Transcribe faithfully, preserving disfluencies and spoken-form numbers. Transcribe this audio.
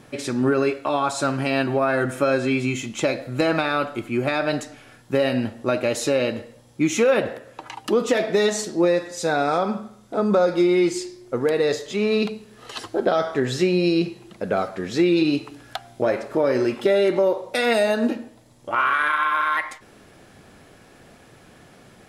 Some really awesome hand-wired fuzzies. You should check them out. If you haven't, then, like I said, you should. We'll check this with some Humbuggies, a Red S G, a Doctor Z, a Doctor Z, white coily cable, and what?